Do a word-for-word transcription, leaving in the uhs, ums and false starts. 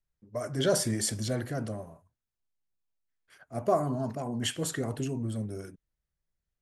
Bah, déjà, c'est c'est déjà le cas dans. À part, hein, à part, mais je pense qu'il y aura toujours besoin de,